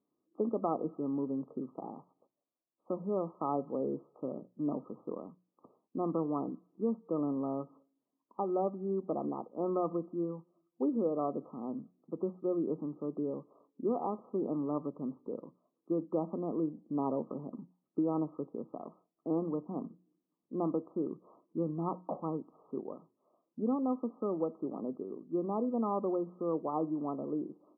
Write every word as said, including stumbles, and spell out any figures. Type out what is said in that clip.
Think about if you're moving too fast. So here are five ways to know for sure. Number one, you're still in love. I love you, but I'm not in love with you. We hear it all the time, but this really isn't your deal. You're actually in love with him still. You're definitely not over him. Be honest with yourself and with him. Number two, you're not quite sure. You don't know for sure what you want to do. You're not even all the way sure why you want to leave.